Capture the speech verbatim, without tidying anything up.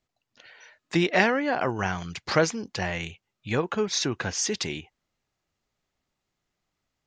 The area around present-day Yokosuka City.